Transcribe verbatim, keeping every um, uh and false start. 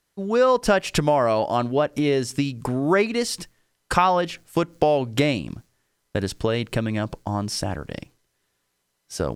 We'll touch tomorrow on what is the greatest college football game that is played coming up on Saturday. So